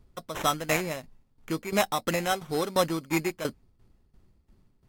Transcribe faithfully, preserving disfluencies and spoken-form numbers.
ਪਸੰਦ ਨਹੀਂ ਹੈ ਕਿਉਂਕਿ ਮੈਂ ਆਪਣੇ ਨਾਲ ਹੋਰ ਮੌਜੂਦਗੀ ਦੀ ਕਲ